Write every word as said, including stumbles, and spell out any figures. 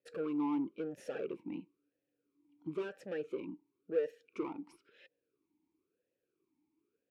what's going on inside of me. That's my thing with drugs.